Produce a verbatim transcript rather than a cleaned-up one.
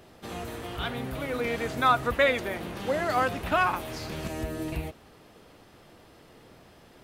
I mean, clearly it is not for bathing. Where are the cops?